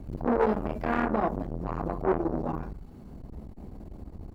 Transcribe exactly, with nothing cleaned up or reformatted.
กูยังไม่กล้าบอกมันว่าว่ากูรู้อ่ะ